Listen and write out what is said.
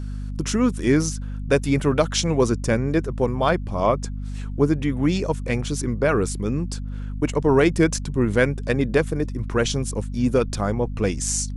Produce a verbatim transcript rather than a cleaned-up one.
The truth is that the introduction was attended upon my part with a degree of anxious embarrassment, which operated to prevent any definite impressions of either time or place.